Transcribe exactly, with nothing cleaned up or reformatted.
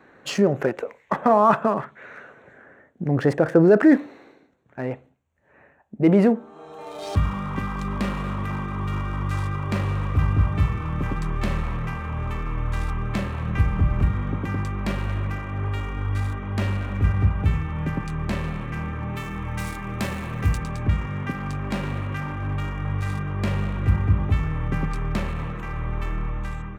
dessus en fait. Donc j'espère que ça vous a plu. Allez, des bisous.